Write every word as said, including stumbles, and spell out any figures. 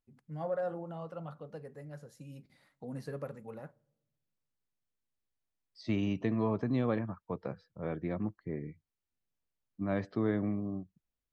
¿No habrá alguna otra mascota que tengas así con una historia particular? Sí, tengo, he tenido varias mascotas. A ver, digamos que una vez tuve un,